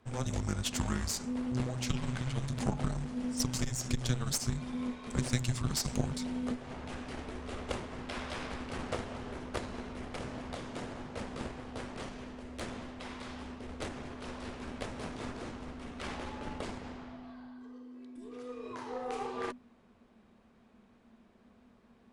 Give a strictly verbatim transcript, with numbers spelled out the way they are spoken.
money we managed to raise, the more children can join the program, so please give generously. I thank you for your support.